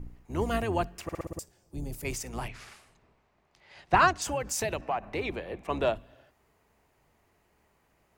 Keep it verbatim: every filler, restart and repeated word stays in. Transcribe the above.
no matter what threats we may face in life. That's what set apart David from the